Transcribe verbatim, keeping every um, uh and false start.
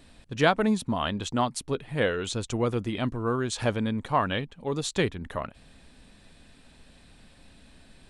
The Japanese mind does not split hairs as to whether the emperor is heaven incarnate or the state incarnate.